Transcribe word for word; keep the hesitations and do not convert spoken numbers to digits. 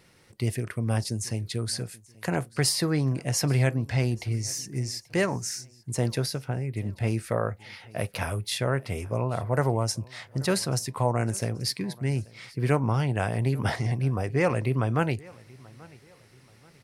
Difficult to imagine Saint Joseph kind of pursuing uh, somebody who hadn't paid his, his bills. And Saint Joseph he didn't pay for a couch or a table or whatever it was. And, and Joseph has to call around and say, excuse me, if you don't mind, I, I need my I need my bill, I need my money.